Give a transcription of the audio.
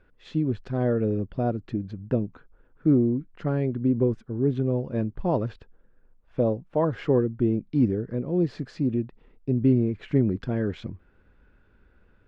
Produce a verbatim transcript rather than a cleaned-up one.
She was tired of the platitudes of Dunk, who, trying to be both original and polished, fell far short of being either, and only succeeded in being extremely tiresome.